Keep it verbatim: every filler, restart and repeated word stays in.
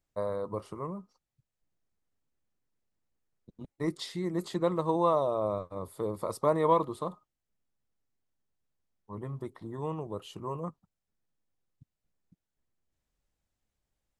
آه برشلونة. ليتشي ليتشي ده اللي هو في, في اسبانيا برضو صح؟ اولمبيك ليون وبرشلونة.